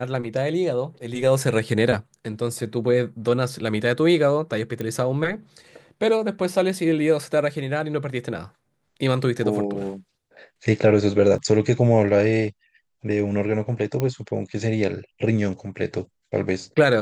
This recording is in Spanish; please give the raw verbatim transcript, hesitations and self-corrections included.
la mitad del hígado, el hígado se regenera. Entonces tú puedes donas la mitad de tu hígado, estás hospitalizado un mes, pero después sales y el hígado se te va a regenerar y no perdiste nada. Y mantuviste tu fortuna. O- sí, claro, eso es verdad. Solo que como habla de, de un órgano completo, pues supongo que sería el riñón completo, tal vez. Claro,